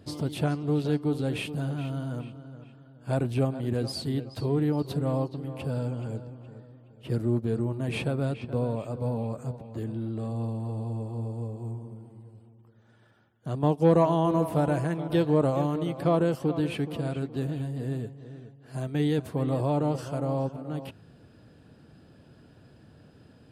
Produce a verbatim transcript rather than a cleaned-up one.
تا چند روز گذشتم هر جا میرسید طوری اتراق میکرد که روبرو نشود با ابا عبدالله. اما قرآن و فرهنگ قرآنی کار خودشو کرده، همه پلها را خراب نکرد.